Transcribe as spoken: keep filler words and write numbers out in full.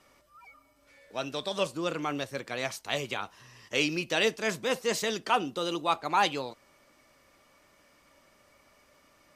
Cuando todos duerman me acercaré hasta ella e imitaré tres veces el canto del guacamayo.